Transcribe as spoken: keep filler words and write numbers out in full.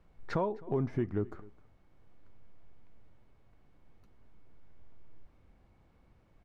Ciao und viel Glück.